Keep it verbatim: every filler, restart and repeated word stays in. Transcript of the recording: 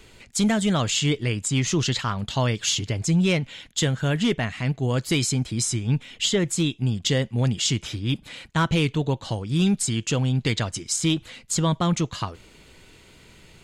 金大军老师累积数十场 T O E I C 实战经验，整合日本、韩国最新题型，设计拟真模拟试题，搭配多国口音及中英对照解析，期望帮助考